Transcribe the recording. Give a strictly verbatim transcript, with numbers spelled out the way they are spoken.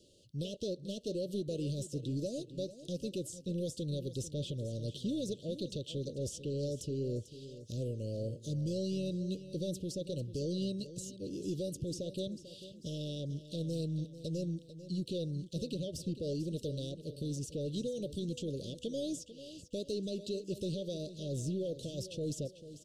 Not that not that everybody has to do that, but I think it's interesting to have a discussion around, like, here is an architecture that will scale to, I don't know, a million events per second, a billion events per second, um, and then and then you can, I think it helps people, even if they're not a crazy scale. You don't want to prematurely optimize, but they might, do, if they have a, a zero-cost choice up